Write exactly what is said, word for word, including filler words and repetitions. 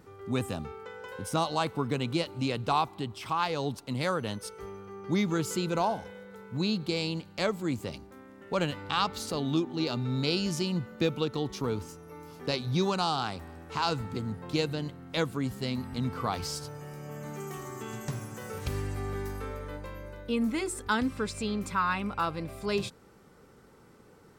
with him. It's not like we're going to get the adopted child's inheritance. We receive it all. We gain everything. What an absolutely amazing biblical truth that you and I have been given everything in Christ. In this unforeseen time of inflation,